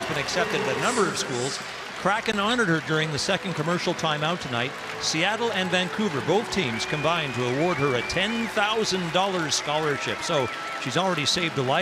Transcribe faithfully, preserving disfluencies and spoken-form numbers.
It's been accepted at a number of schools. Kraken honored her during the second commercial timeout tonight. Seattle and Vancouver, both teams combined to award her a ten thousand dollar scholarship. So she's already saved a life.